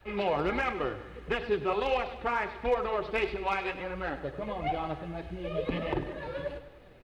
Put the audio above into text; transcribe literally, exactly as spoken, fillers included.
More. Remember, this is the lowest priced four-door station wagon in America. Come on, Jonathan, let's move it.